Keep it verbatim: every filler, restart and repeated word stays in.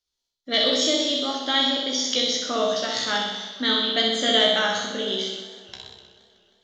Fe wthiodd hi flodau hibiscus coch llachar mewn i benterau bach o bridd.